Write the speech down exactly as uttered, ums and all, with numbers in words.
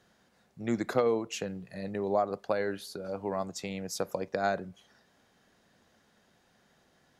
knew the coach and, and knew a lot of the players uh, who were on the team and stuff like that. And